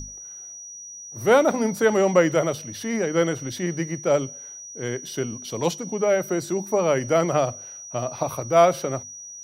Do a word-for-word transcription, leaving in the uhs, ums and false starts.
ואנחנו נמצאים היום בעידן השלישי, העידן השלישי דיגיטל של שלוש נקודה אפס, שהוא כבר העידן החדש.